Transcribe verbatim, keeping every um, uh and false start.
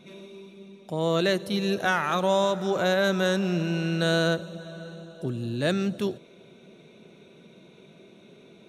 قالت الأعراب آمنا قل لم تؤمنوا